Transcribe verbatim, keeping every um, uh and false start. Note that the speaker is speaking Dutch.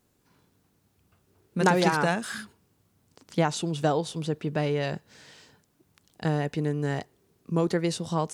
Met nou, een vliegtuig? Ja, ja, soms wel. Soms heb je bij uh, uh, heb je een uh, motorwissel gehad